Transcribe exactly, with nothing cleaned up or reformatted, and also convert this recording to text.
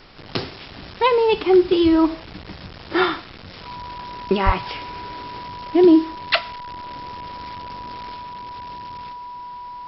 Remy, I can see you. Yes. Remy.